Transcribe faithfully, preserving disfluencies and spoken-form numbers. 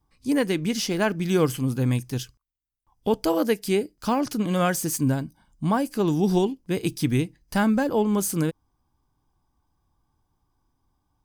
yine de bir şeyler biliyorsunuz demektir. Ottawa'daki Carleton Üniversitesi'nden Michael Wuhul ve ekibi tembel olmasını